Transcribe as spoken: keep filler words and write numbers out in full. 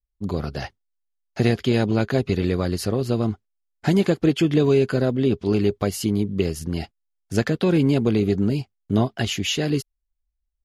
города. Редкие облака переливались розовым, они, как причудливые корабли, плыли по синей бездне, за которой не были видны, но ощущались